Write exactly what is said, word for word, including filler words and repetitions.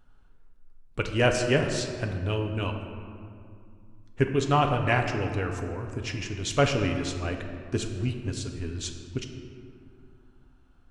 But yes, yes, and no, no. It was not unnatural, therefore, that she should especially dislike this weakness of his, which